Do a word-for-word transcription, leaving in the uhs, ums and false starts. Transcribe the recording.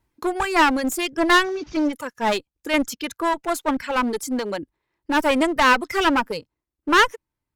खौ मैया मोनसे गोनां मिटिंनि थाखाय ट्रेन टिकेटखौ पस्टप'न खालामनो थिनदोंमोन, नाथाय नों दाबो खालामाखै। मा